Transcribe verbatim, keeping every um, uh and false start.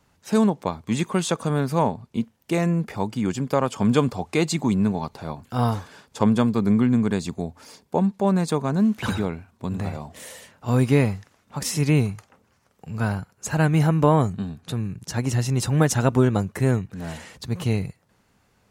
세훈 오빠, 뮤지컬 시작하면서 이 깬 벽이 요즘 따라 점점 더 깨지고 있는 것 같아요. 아. 점점 더 능글능글해지고 뻔뻔해져가는 비결 뭔가요? 네. 어 이게 확실히 뭔가 사람이 한번 음. 좀 자기 자신이 정말 작아 보일 만큼 네. 좀 이렇게